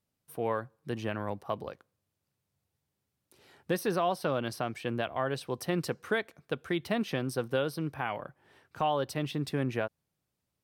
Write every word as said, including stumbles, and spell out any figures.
for the general public. This is also an assumption that artists will tend to prick the pretensions of those in power, call attention to injustice,